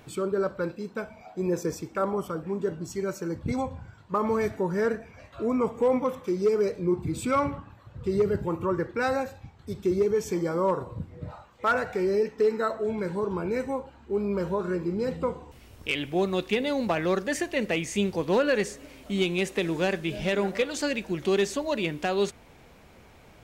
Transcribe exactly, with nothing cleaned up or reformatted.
de la plantita y necesitamos algún herbicida selectivo, vamos a escoger unos combos que lleve nutrición, que lleve control de plagas y que lleve sellador, para que él tenga un mejor manejo, un mejor rendimiento. El bono tiene un valor de setenta y cinco dólares y en este lugar dijeron que los agricultores son orientados